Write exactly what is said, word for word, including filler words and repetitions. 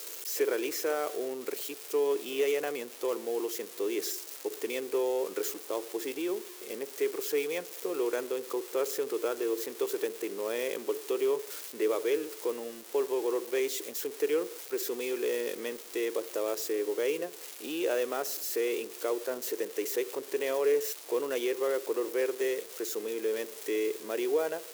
se realiza un registro y allanamiento al módulo ciento diez, obteniendo resultados positivos en este procedimiento, logrando incautarse un total de doscientos setenta y nueve envoltorios de papel con un polvo de color beige en su interior, presumiblemente pasta base de cocaína, y además se incautan setenta y seis contenedores con una hierba de color verde, presumiblemente marihuana.